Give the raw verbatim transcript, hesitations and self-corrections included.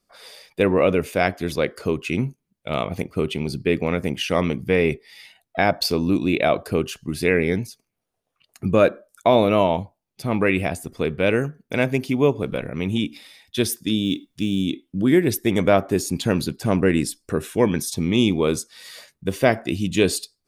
There were other factors like coaching. Uh, I think coaching was a big one. I think Sean McVay absolutely outcoached Bruce Arians. But all in all, Tom Brady has to play better, and I think he will play better. I mean, he just the the weirdest thing about this in terms of Tom Brady's performance to me was the fact that he just